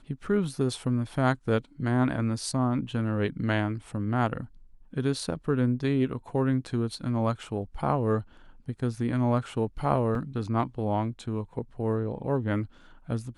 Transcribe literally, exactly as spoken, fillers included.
He proves this from the fact that man and the sun generate man from matter. It is separate indeed according to its intellectual power, because the intellectual power does not belong to a corporeal organ, as the